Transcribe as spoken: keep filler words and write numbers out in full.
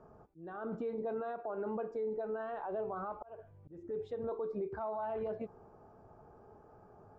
नाम चेंज करना है, फ़ोन नंबर चेंज करना है, अगर वहाँ पर डिस्क्रिप्शन में कुछ लिखा हुआ है या